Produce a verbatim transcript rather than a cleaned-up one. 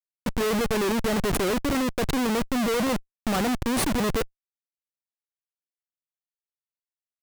தேர்வுகளில் எனது செயல்திறனை பற்றி நினைக்கும் போது மனம் பேசுகிறது.